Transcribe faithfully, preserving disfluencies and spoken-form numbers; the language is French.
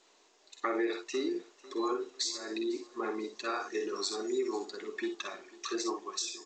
Avertis, Paul, Sally, Mamita et leurs amis vont à l'hôpital, très angoissés.